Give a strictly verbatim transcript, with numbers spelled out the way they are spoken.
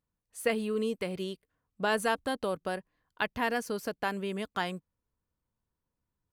صہیونی تحریک باضابطہ طور پر اٹھارہ سو ستانوے میں قائم